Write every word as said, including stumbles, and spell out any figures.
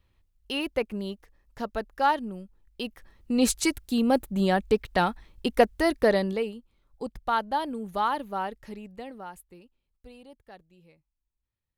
ਇਹ ਤਕਨੀਕ ਖਪਤਕਾਰ ਨੂੰ ਇੱਕ ਨਿਸ਼ਚਿਤ ਕੀਮਤ ਦੀਆਂ ਟਿਕਟਾਂ ਇਕੱਤਰ ਕਰਨ ਲਈ ਉਤਪਾਦਾਂ ਨੂੰ ਵਾਰ ਵਾਰ ਖਰੀਦਣ ਵਾਸਤੇ ਪ੍ਰੇਰਿਤ ਕਰਦੀ ਹੈ।